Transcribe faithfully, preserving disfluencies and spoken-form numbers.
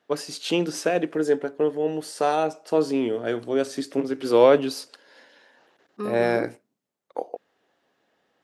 Tô assistindo série, por exemplo, é quando eu vou almoçar sozinho. Aí eu vou e assisto uns episódios. Uhum. É,